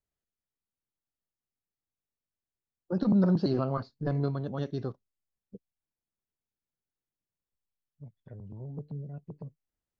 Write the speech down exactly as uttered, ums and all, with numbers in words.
Oh, itu beneran bisa hilang mas, diambil monyet-monyet itu. Oh, keren juga tuh Merapi tuh.